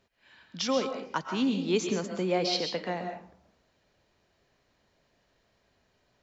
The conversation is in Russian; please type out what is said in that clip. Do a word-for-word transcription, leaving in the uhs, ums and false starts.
Джой, а ты и есть настоящая такая.